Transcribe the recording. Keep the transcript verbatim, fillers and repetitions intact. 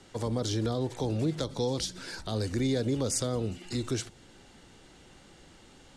Nova Marginal com muita cor, alegria, animação e que os